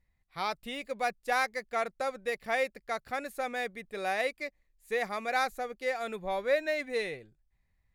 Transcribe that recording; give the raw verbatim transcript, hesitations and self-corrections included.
हाथीक बच्चाक करतब देखैत कखन समय बितलैक से हमरा सभकेँ अनुभवे नहि भेल।